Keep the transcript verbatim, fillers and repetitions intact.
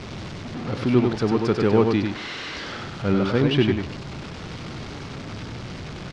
אפילו בקצוות קצת אירוטי, על החיים שלי.